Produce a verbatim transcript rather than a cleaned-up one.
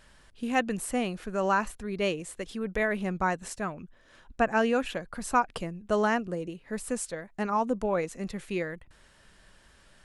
He had been saying for the last three days that he would bury him by the stone, but Alyosha, Krasotkin, the landlady, her sister, and all the boys interfered.